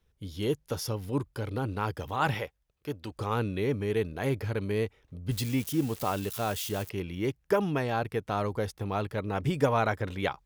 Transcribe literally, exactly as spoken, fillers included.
ये तसव्वुर करना नागवार है कि दुकान ने मेरे नए घर में बिजली की मुतल्लिका अशिया के लिए कम मयार के तारों का इस्तेमाल करना भी गवारा कर लिया।